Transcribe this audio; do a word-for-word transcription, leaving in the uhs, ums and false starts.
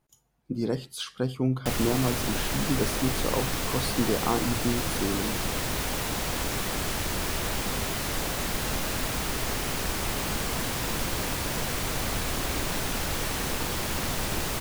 Die Rechtsprechung hat mehrmals entschieden, dass hierzu auch die Kosten der A I B zählen.